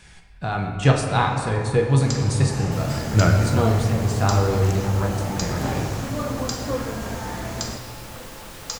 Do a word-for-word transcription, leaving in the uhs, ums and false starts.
um, just that. So, so it wasn't consistent, but no, it's not obviously the salary or the rent.